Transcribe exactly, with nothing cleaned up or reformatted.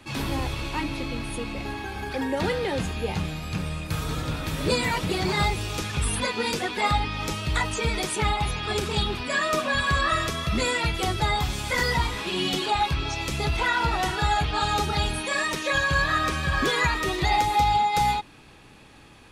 that I'm keeping secret, and no one knows it yet. Miraculous, sniffling the bed, up to the test, we think go wrong. Miraculous, the lucky end, the power of love always so strong. Miraculous.